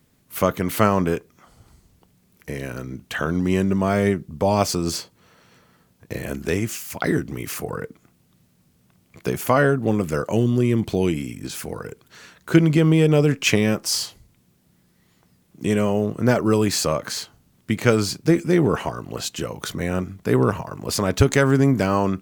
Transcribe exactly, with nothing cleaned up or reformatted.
fucking found it and turned me into my bosses, and they fired me for it. They fired one of their only employees for it. Couldn't give me another chance, you know, and that really sucks because they, they were harmless jokes, man. They were harmless. And I took everything down